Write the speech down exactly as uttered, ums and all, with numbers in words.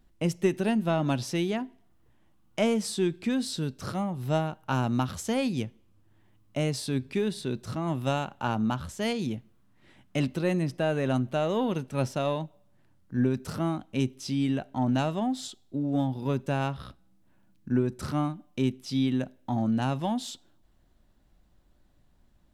Este tren va a Marsella? Est-ce que ce train va à Marseille? Est-ce que ce train va à Marseille? El tren está adelantado o retrasado? Le train est-il en avance ou en retard? Le train est-il en avance